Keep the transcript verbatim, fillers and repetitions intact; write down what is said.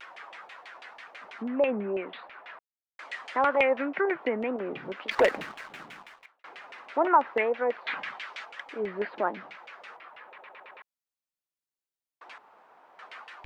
Menus. Now they've improved their menus, which is good. One of my favorites is this one.